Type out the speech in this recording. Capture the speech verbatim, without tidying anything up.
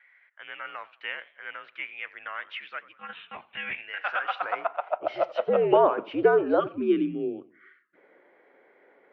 And then I loved it, and then I was gigging every night. She was like, "You gotta stop doing this, actually. This is too much. You don't love me anymore."